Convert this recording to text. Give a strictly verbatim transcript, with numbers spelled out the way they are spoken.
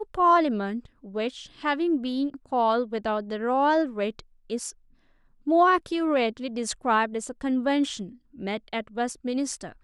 Parliament, which, having been called without the royal writ, is more accurately described as a convention, met at Westminster.